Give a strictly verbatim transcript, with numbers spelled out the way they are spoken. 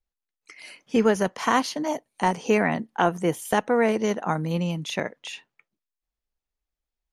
He was a passionate adherent of the separated Armenian Church.